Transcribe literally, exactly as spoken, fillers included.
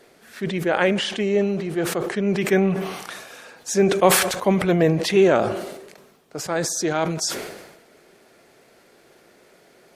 für die wir einstehen, die wir verkündigen, sind oft komplementär. Das heißt, sie haben